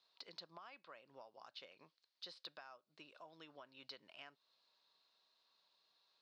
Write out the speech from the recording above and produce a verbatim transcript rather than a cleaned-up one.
into my brain while watching. Just about the only one you didn't answer.